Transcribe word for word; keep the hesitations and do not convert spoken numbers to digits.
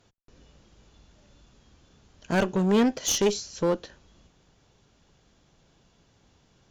аргумент шестьсот